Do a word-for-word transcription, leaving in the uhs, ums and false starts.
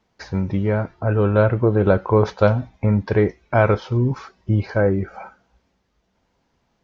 Se extendía a lo largo de la costa entre Arsuf y Haifa.